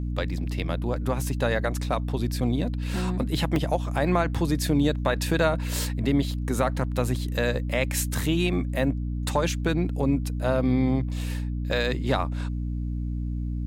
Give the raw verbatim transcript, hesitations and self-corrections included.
bei diesem Thema. Du, du hast dich da ja ganz klar positioniert. Mhm. Und ich habe mich auch einmal positioniert bei Twitter, indem ich gesagt habe, dass ich äh, extrem enttäuscht bin und ähm, äh, ja...